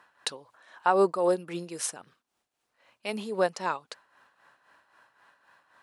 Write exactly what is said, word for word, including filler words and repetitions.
I will go and bring you some. And he went out.